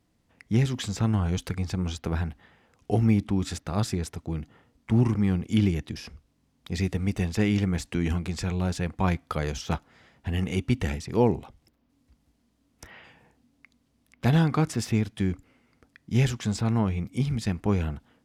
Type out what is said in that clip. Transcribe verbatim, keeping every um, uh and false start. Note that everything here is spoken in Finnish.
Jeesuksen sanoa jostakin semmoisesta vähän omituisesta asiasta kuin turmion iljetys ja siitä, miten se ilmestyy johonkin sellaiseen paikkaan, jossa hänen ei pitäisi olla. Tänään katse siirtyy Jeesuksen sanoihin ihmisen pojan